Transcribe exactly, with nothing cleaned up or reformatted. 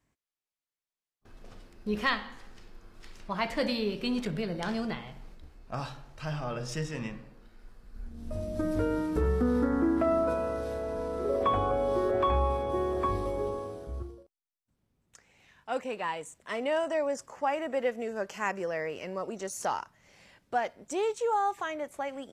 你看，我还特地给你准备了凉牛奶。啊，太好了，谢谢您。Okay, guys, I know there was quite a bit of new vocabulary in what we just saw, but did you all find it slightly